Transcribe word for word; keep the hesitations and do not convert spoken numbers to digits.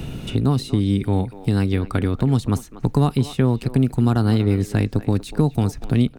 中の シーイーオー 柳岡亮と申します。僕は一生客に困らないウェブサイト構築をコンセプトに